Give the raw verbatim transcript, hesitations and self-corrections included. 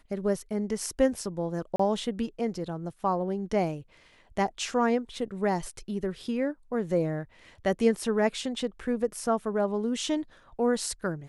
It was indispensable that all should be ended on the following day, that triumph should rest either here or there, that the insurrection should prove itself a revolution or a skirmish.